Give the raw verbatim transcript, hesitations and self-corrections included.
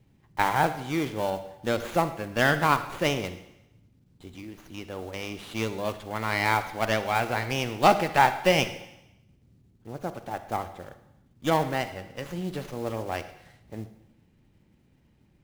As usual, there's something they're not saying. Did you see the way she looked when I asked what it was? I mean, look at that thing. What's up with that doctor? Y'all met him. Isn't he just a little, like, in